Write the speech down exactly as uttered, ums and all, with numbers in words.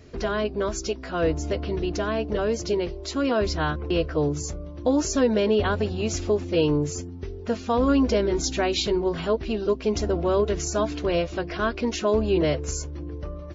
diagnostic codes that can be diagnosed in a Toyota vehicles. Also many other useful things. The following demonstration will help you look into the world of software for car control units.